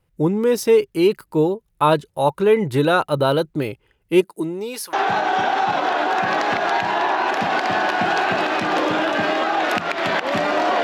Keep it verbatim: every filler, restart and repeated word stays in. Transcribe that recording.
उनमें से एक को आज ऑकलैंड जिला अदालत में एक उन्नीस